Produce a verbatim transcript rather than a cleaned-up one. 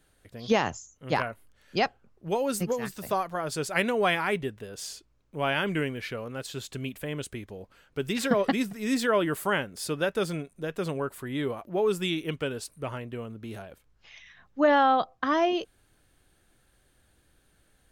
Yes. Okay. Yeah. Yep. What was exactly. what was the thought process? I know why I did this, why I'm doing the show, and that's just to meet famous people. But these are all these these are all your friends, so that doesn't that doesn't work for you. What was the impetus behind doing the Beehive? Well, I